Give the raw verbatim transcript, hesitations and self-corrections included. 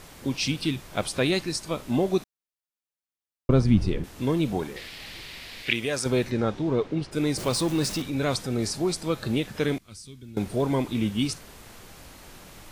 учитель, обстоятельства могут развитие, но не более. Привязывает ли натура умственные способности и нравственные свойства к некоторым особенным формам или действиям?